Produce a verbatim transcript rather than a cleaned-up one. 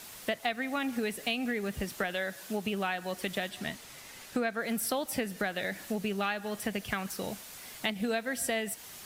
that everyone who is angry with his brother will be liable to judgment. Whoever insults his brother will be liable to the council, and whoever says